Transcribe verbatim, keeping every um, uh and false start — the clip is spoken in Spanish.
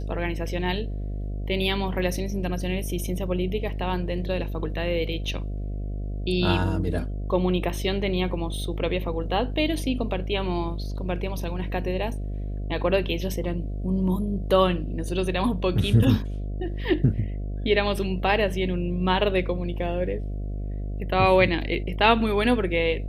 organizacional, teníamos Relaciones Internacionales y Ciencia Política, estaban dentro de la Facultad de Derecho. Y ah, mira. Comunicación tenía como su propia facultad, pero sí compartíamos, compartíamos algunas cátedras. Me acuerdo que ellos eran un montón y nosotros éramos poquitos. Y éramos un par así en un mar de comunicadores. Estaba buena, estaba muy bueno porque